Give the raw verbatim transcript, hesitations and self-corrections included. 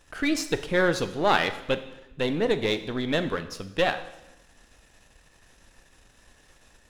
increase the cares of life, but they mitigate the remembrance of death.